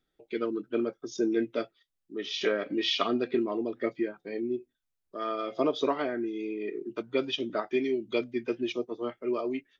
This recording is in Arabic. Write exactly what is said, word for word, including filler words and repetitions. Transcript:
كده، ومن غير ما تحس ان انت مش مش عندك المعلومه الكافيه، فاهمني؟ ف- فانا بصراحه يعني انت بجد شجعتني، وبجد ادتني شويه نصايح حلوه قوي.